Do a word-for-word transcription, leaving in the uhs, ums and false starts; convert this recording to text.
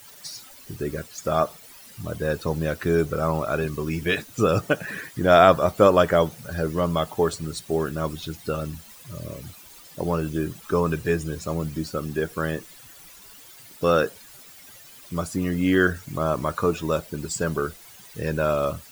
they got to stop. My dad told me I could, but I don't. I didn't believe it. So, you know, I, I felt like I had run my course in the sport, and I was just done. Um, I wanted to go into business. I wanted to do something different. But my senior year, my, my coach left in December, and uh,